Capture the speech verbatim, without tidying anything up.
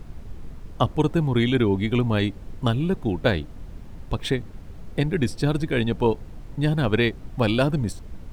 അപ്പുറത്തെ മുറിയിലെ രോഗികളുമായി നല്ല കൂട്ടായി, പക്ഷേ എന്റെ ഡിസ്ചാർജ് കഴിഞ്ഞപ്പോ ഞാൻ അവരെ വല്ലാതെ മിസ്